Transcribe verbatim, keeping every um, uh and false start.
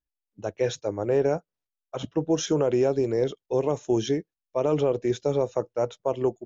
D'aquesta manera, es proporcionaria diners o refugi per als artistes afectats per l'ocupació.